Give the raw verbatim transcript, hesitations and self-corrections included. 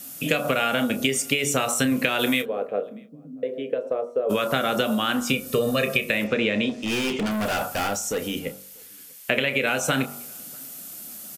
का प्रारंभ किसके शासन काल में हुआ था? का शासन हुआ था राजा मानसिंह तोमर के टाइम पर, यानी एक नंबर आपका सही है। अगला कि राजस्थान